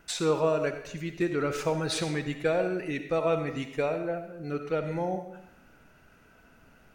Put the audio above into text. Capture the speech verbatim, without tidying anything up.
sera l'activité de la formation médicale et paramédicale, notamment